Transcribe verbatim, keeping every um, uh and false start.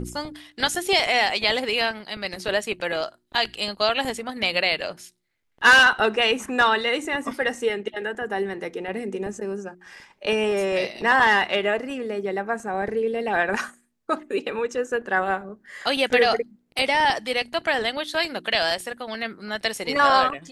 Son, no sé si eh, ya les digan en Venezuela así, pero aquí en Ecuador les decimos negreros. Ah, ok, no, le dicen así, pero sí entiendo totalmente. Aquí en Argentina se usa. Eh, Sí. nada, era horrible, yo la pasaba horrible, la verdad. Odié mucho ese trabajo. Oye, Pero, pero por- ¿era directo para el Language Learning? No creo, debe ser como una, una no, tercerizadora.